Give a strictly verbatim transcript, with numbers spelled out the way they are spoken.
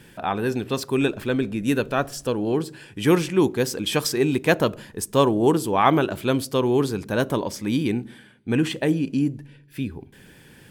على ديزني بلس كل الافلام الجديده بتاعه ستار وورز. جورج لوكاس الشخص اللي كتب ستار وورز وعمل افلام ستار وورز الثلاثه الاصليين ملوش اي ايد فيهم.